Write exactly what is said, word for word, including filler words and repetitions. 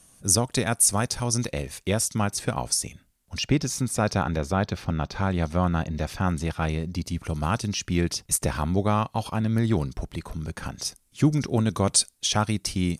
sorgte er zweitausendelf erstmals für Aufsehen. Und spätestens seit er an der Seite von Natalia Wörner in der Fernsehreihe Die Diplomatin spielt, ist der Hamburger auch einem Millionenpublikum bekannt. Jugend ohne Gott, Charité,